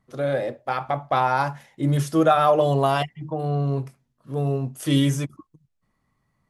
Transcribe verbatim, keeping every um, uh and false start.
outra é pá, pá, pá, e mistura aula online com, com físico.